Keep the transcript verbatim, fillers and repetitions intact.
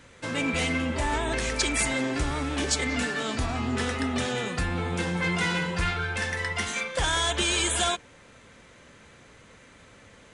Bên gành đá trên giường ngon chân ngựa hoang bước mơ hồ.